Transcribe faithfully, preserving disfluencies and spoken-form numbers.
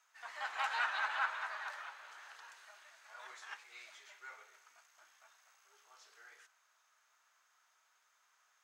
I always think age is relative. It was once a very